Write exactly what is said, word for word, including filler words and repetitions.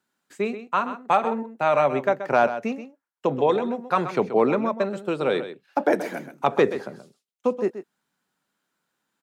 αν πάρουν τα αραβικά κράτη τον πόλεμο, κάποιο πόλεμο απέναντι στο Ισραήλ. Απέτυχαν. Απέτυχαν. Τότε